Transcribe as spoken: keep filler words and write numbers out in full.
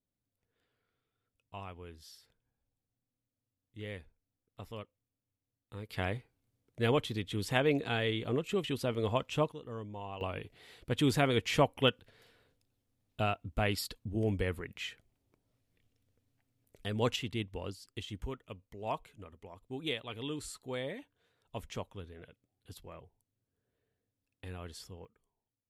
I was, yeah, I thought, okay. Now what she did, she was having a, I'm not sure if she was having a hot chocolate or a Milo, but she was having a chocolate uh, based warm beverage. And what she did was, is she put a block, not a block, well, yeah, like a little square of chocolate in it as well. And I just thought,